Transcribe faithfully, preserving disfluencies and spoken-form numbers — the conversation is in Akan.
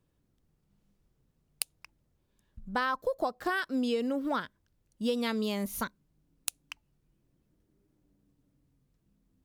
Baako kɔka mmienu ho a yenya mmiɛnsa.